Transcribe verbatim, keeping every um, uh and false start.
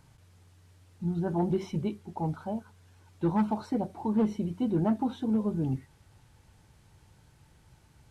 Nous avons décidé, au contraire, de renforcer la progressivité de l'impôt sur le revenu.